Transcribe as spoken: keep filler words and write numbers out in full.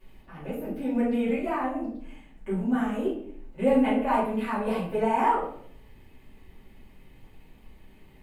อ่านหนังสือพิมพ์วันดีหรือยังรู้ไหมเรื่องนั้นกลายเป็นข่าวใหญ่ไปแล้ว